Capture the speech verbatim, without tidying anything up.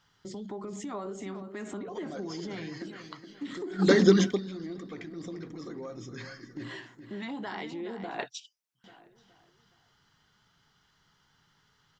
sou um pouco ansiosa, assim, eu fico pensando em depois, gente. dez anos de planejamento, pra quem pensando depois agora, sabe? Verdade, verdade.